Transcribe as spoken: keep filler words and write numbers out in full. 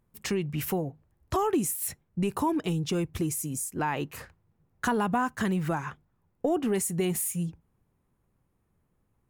trade before, tourists dey come enjoy places like Calabar Carnival, Old Residency,